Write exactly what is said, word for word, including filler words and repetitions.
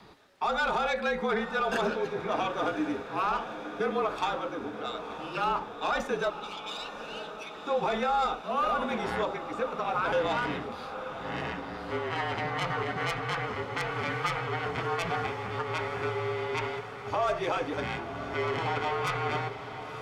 अगर हर एक लाइक वही तेरा महत्व दुखना हार दहा दीदी हाँ फिर बोला खाए बदे भूख लगा आज से जब तो भैया रंग में ईश्वर के किसे बता रहा है हाँ जी हाँ जी हाँ जी